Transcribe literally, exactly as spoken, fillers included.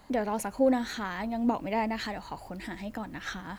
เดี๋ยวรอสักครู่นะคะยังบอกไม่ได้นะคะเดี๋ยวขอค้นหาให้ก่อนนะคะ